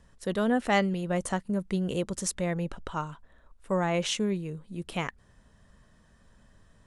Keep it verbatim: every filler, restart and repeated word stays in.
So don't offend me by talking of being able to spare me, Papa, for I assure you, you can't.